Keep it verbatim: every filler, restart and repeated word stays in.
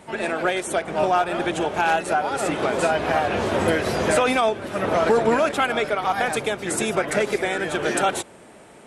in a race so I can pull out individual pads out of the sequence. So, you know, we're, we're really trying to make an authentic N P C, but take advantage of the touch